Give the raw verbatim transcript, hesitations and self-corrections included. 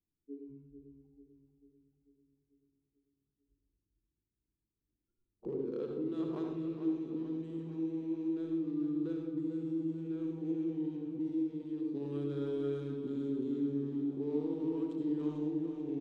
قد أفلح المؤمنون الذين هم في صلاتهم خاشعون